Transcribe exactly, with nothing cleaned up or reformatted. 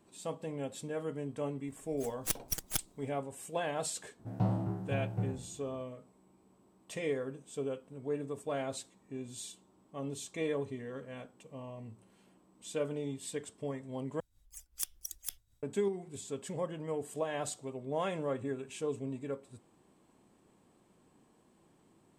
something that's never been done before. We have a flask that is uh, tiered so that the weight of the flask is on the scale here at um, seventy-six point one grams. I do, this is a two hundred milliliter flask with a line right here that shows when you get up to the